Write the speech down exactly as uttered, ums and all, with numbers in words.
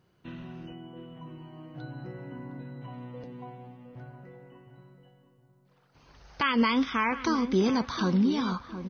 大男孩告别了朋友，